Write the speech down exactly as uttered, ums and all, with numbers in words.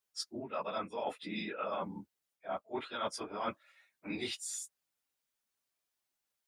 ist gut, aber dann so auf die ähm, ja, Co-Trainer zu hören, nichts